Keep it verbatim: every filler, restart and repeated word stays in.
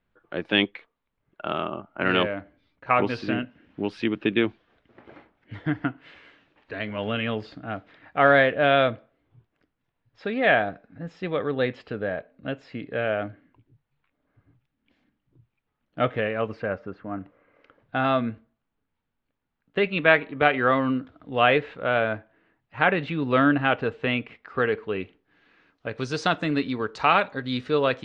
I think. Uh, I don't yeah. know. Cognizant. We'll see, we'll see what they do. Dang millennials. Uh, all right. Uh, so, yeah, let's see what relates to that. Let's see. Uh, okay, I'll just ask this one. Um, thinking back about your own life, uh, how did you learn how to think critically? Like, was this something that you were taught, or do you feel like